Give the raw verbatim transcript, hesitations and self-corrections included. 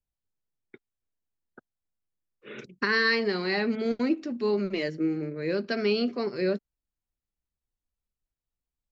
Ai, não, é muito bom mesmo. Eu também, com- eu